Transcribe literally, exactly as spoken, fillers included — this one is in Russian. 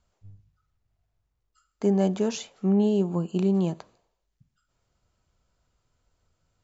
ты найдешь мне его или нет